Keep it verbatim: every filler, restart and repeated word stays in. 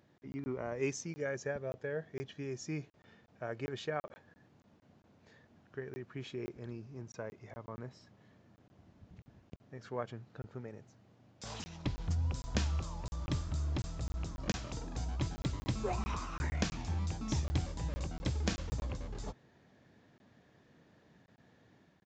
you uh, A C guys have out there, H V A C, uh, give a shout. Greatly appreciate any insight you have on this. Thanks for watching Kung Fu Maintenance. Right.